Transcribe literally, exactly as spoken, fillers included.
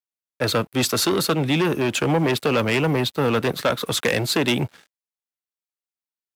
Altså, hvis der sidder sådan en lille øh, tømmermester eller malermester eller den slags, og skal ansætte en,